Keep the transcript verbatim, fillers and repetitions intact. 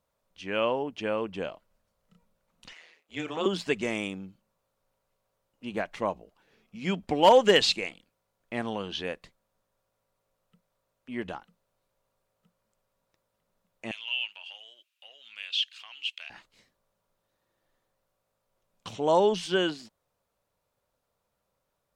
Joe, Joe, Joe. You lose the game, you got trouble. You blow this game and lose it, you're done. And lo and behold, Ole Miss comes back, closes